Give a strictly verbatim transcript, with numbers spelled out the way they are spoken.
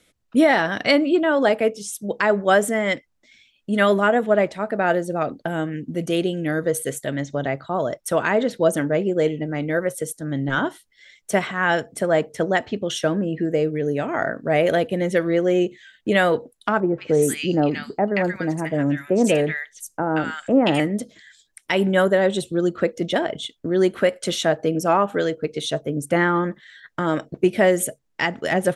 Yeah. And, you know, like I just, I wasn't, you know, a lot of what I talk about is about um, the dating nervous system is what I call it. So I just wasn't regulated in my nervous system enough to have to like to let people show me who they really are. Right. Like, and is it really, you know, obviously, obviously you know, you know everyone's, everyone's going to have their own standards. standards. Um, um, and I know that I was just really quick to judge, really quick to shut things off, really quick to shut things down. Um, because as a